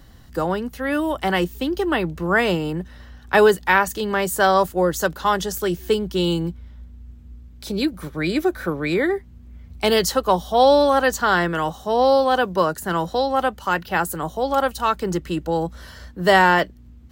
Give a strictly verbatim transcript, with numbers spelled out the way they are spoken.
going through. And I think in my brain, I was asking myself or subconsciously thinking, can you grieve a career? And it took a whole lot of time and a whole lot of books and a whole lot of podcasts and a whole lot of talking to people that